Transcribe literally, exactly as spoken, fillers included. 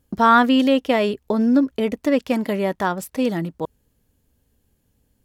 ഭാവിയിലേക്കായി ഒന്നും എടുത്തുവെക്കാൻ കഴിയാത്ത അവസ്ഥയിലാണിപ്പോൾ.